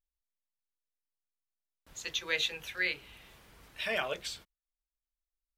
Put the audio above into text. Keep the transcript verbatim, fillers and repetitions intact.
Situation three. Hey, Alex.